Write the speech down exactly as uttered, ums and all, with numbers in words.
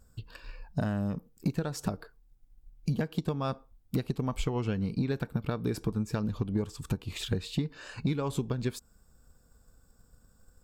I teraz tak, jaki to ma Jakie to ma przełożenie? Ile tak naprawdę jest potencjalnych odbiorców takich treści? Ile osób będzie w